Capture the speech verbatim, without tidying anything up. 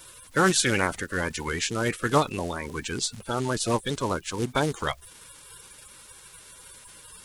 Very soon after graduation, I had forgotten the languages and found myself intellectually bankrupt.